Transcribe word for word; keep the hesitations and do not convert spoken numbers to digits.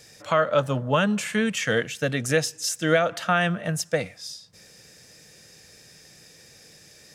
part of the one true church that exists throughout time and space.